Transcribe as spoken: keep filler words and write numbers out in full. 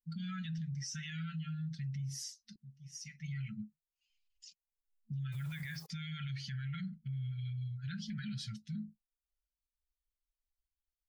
años, treinta y seis años, treinta y siete y algo. Y me acuerdo que esto, los gemelos, uh, eran gemelos, ¿cierto?